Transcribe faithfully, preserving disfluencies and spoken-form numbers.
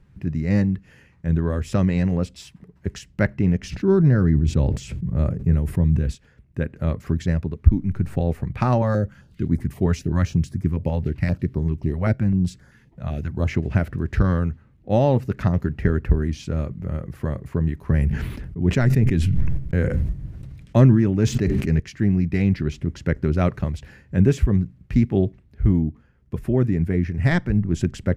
to the end, and there are some analysts expecting extraordinary results, uh, you know, from this. That, uh, for example, that Putin could fall from power, that we could force the Russians to give up all their tactical nuclear weapons, uh, that Russia will have to return all of the conquered territories uh, uh, from, from Ukraine, which I think is uh, unrealistic and extremely dangerous to expect those outcomes. And this from people who, before the invasion happened, was expecting